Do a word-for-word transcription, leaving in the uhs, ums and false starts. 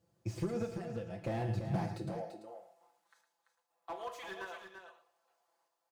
Through the pandemic and back to normal. I want you to know